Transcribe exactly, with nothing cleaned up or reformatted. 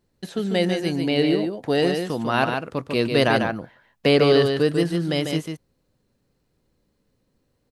Esos meses en medio puedes tomar porque es verano, pero después de esos meses